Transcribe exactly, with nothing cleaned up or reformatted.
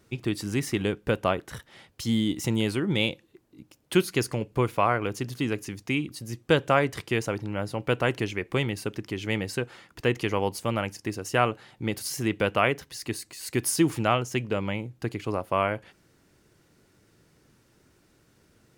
que tu as utilisé, c'est le peut-être. Puis c'est niaiseux, mais tout ce, ce qu'on peut faire, là, toutes les activités, tu dis peut-être que ça va être une élimination, peut-être que je vais pas aimer ça, peut-être que je vais aimer ça, peut-être que je vais avoir du fun dans l'activité sociale, mais tout ça, c'est des peut-être, puis ce que, ce que tu sais au final, c'est que demain, tu as quelque chose à faire.